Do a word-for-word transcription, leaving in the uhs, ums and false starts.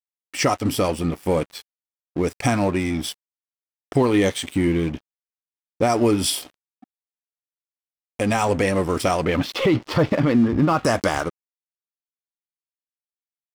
shot themselves in the foot with penalties, poorly executed. That was an Alabama versus Alabama State. I mean, not that bad.